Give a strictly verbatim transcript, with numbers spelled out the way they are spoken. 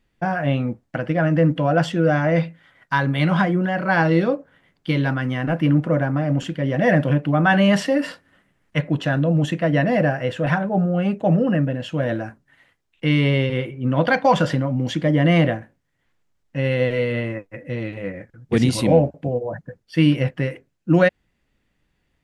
En prácticamente en todas las ciudades, al menos hay una radio que en la mañana tiene un programa de música llanera. Entonces tú amaneces escuchando música llanera. Eso es algo muy común en Venezuela. Eh, y no otra cosa, sino música llanera. Eh, eh, que si Buenísimo. joropo, este, sí, este. Luego